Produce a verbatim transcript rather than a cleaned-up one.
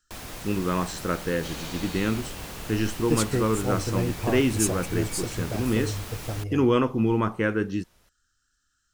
fundo da nossa estratégia de dividendos, registrou uma desvalorização de três vírgula três por cento no mês e no ano acumula uma queda de